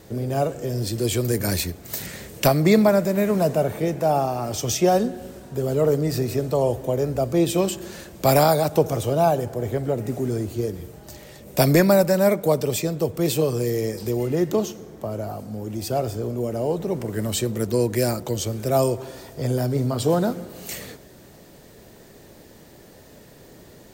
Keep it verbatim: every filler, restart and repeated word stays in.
Terminar en situación de calle. También van a tener una tarjeta social de valor de mil seiscientos cuarenta pesos para gastos personales, por ejemplo, artículos de higiene. También van a tener cuatrocientos pesos de, de boletos para movilizarse de un lugar a otro, porque no siempre todo queda concentrado en la misma zona.